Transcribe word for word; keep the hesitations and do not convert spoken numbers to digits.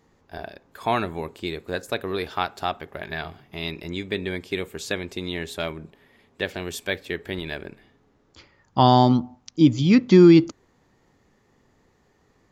uh, carnivore keto, because that's like a really hot topic right now. And, and you've been doing keto for seventeen years, so I would definitely respect your opinion of it. Um, if you do it